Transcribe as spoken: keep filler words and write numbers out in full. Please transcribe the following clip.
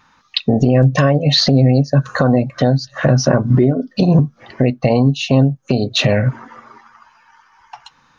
The entire series of connectors has a built-in retention feature.